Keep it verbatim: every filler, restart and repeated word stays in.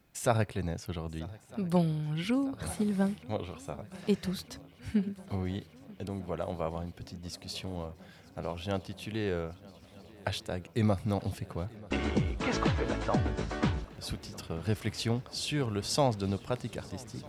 Sarah Clénès aujourd'hui. Bonjour Sylvain. Bonjour Sarah. Et Toast. Oui, et donc voilà, on va avoir une petite discussion. Euh, alors j'ai intitulé euh, hashtag et maintenant on fait quoi ? Qu'est-ce qu'on fait maintenant ? Sous-titre réflexion sur le sens de nos pratiques artistiques